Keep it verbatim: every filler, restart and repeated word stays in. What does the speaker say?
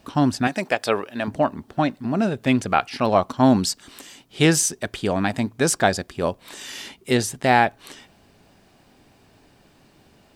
Holmes. And I think that's a, an important point. And one of the things about Sherlock Holmes, his appeal, and I think this guy's appeal, is that